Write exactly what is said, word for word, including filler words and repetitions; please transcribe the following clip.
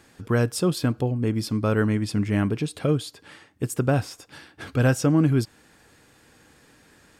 Bread, so simple, maybe some butter, maybe some jam, but just toast. It's the best. But as someone who's